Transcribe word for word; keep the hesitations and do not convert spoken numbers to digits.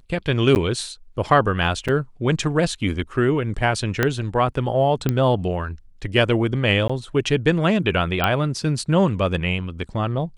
Captain Lewis, the harbour master, went to rescue the crew and passengers and brought them all to Melbourne, together with the mails which had been landed on the island since known by the name of the Clonmel.